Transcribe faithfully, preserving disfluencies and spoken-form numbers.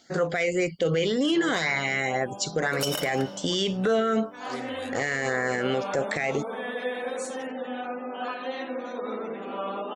Altro paesetto bellino è sicuramente Antibes, eh, molto carino.